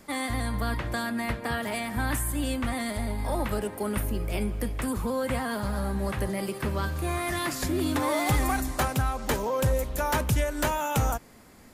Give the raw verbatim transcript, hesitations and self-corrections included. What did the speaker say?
बातां ने टाले हासी में ओवर कॉन्फिडेंट तू हो रहा मौत ने लिखवा के राशि में।